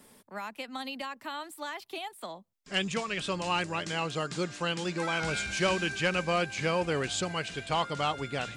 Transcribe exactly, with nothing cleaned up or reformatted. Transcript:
rocketmoney.com slash cancel. And joining us on the line right now is our good friend, legal analyst Joe diGenova. Joe, there is so much to talk about. We got